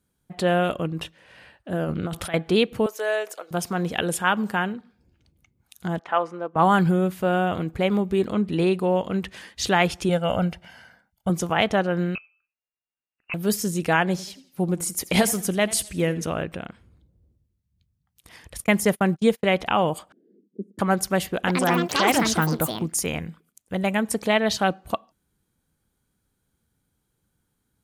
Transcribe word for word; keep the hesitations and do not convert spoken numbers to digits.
und äh, noch drei D Puzzles und was man nicht alles haben kann. Äh, tausende Bauernhöfe und Playmobil und Lego und Schleichtiere und, und so weiter, dann wüsste sie gar nicht, womit sie zuerst und zuletzt spielen sollte. Das kennst du ja von dir vielleicht auch. Das kann man zum Beispiel an, an seinem Kleiderschrank doch gut sehen. Wenn der ganze Kleiderschrank pro-